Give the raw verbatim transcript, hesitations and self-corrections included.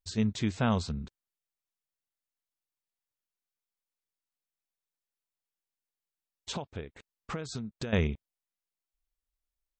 in two thousand. Topic: Present day.